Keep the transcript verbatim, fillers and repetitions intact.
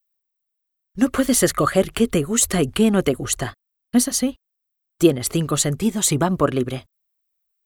No puedes escoger qué te gusta y qué no te gusta. Es así. Tienes cinco sentidos y van por libre.